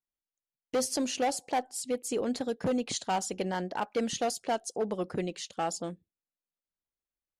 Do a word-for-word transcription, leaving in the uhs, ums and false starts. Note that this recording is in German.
Bis zum Schlossplatz wird sie Untere Königstraße genannt, ab dem Schlossplatz Obere Königstraße.